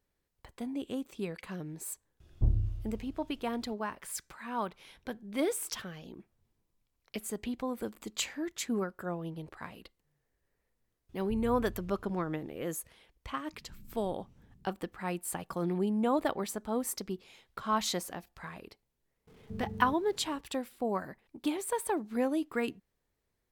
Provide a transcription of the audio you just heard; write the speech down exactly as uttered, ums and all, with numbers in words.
But then the eighth year comes, and the people began to wax proud. But this time, it's the people of the church who are growing in pride. Now, we know that the Book of Mormon is packed full of the pride cycle, and we know that we're supposed to be cautious of pride. But Alma chapter four gives us a really great